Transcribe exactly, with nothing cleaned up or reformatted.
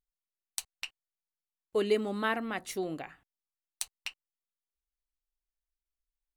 Olemo mar machunga.